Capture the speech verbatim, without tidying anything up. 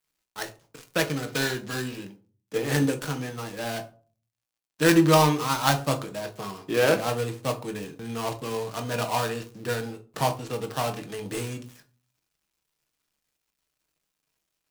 like second or third version to end up coming like that. Dirty Brown, I, I fuck with that song. Yeah? Like, I really fuck with it. And also, I met an artist during the process of the project named Babes.